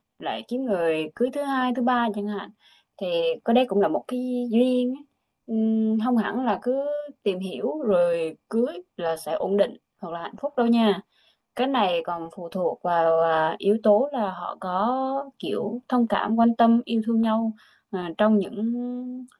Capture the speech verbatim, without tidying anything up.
lại kiếm người cưới thứ hai, thứ ba chẳng hạn, thì có đây cũng là một cái duyên á. Ừm, hông hẳn là cứ tìm hiểu rồi cưới là sẽ ổn định hoặc là hạnh phúc đâu nha. Cái này còn phụ thuộc vào, à, yếu tố là họ có, kiểu, thông cảm, quan tâm, yêu thương nhau, à, trong những